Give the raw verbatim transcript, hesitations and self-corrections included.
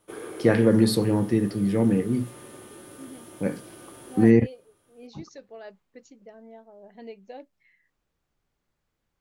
qui arrivent à mieux s'orienter, des trucs du genre, mais oui. Ouais. Ouais, Mais et, et juste pour la petite dernière euh, anecdote,